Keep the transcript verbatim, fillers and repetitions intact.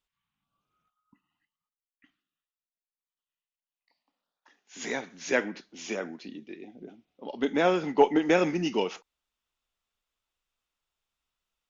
Sehr, sehr gut, sehr gute Idee. Ja. Aber mit mehreren, Go mit mehreren Minigolf.